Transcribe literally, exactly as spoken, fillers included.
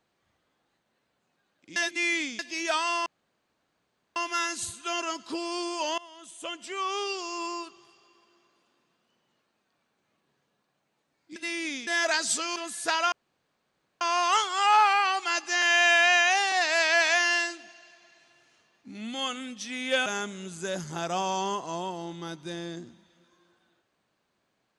قیام است و رکوع و سجود، دید رسول سر آمده، منجی رمز حرام آمده.